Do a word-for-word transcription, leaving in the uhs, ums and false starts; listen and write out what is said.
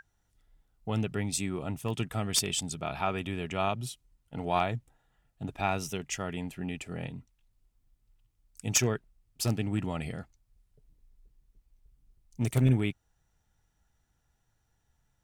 One that brings you unfiltered conversations about how they do their jobs and why, and the paths they're charting through new terrain. In short, something we'd want to hear. In the coming week,